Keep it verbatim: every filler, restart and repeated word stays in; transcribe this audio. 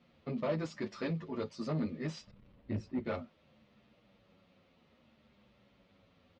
man beides getrennt oder zusammen isst, ist egal.